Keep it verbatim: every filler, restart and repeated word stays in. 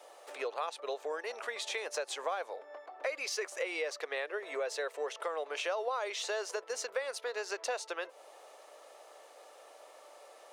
Field Hospital for an increased chance at survival. eighty-sixth A E S Commander, U S Air Force Colonel Michelle Weish, says that this advancement is a testament